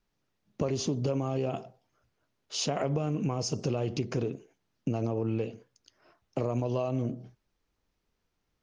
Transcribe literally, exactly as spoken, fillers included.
പരിശുദ്ധമായ ഷഅബാൻ മാസത്തിലായിട്ടിക്കറ് നങ്ങവുള്ളെ റമദാനും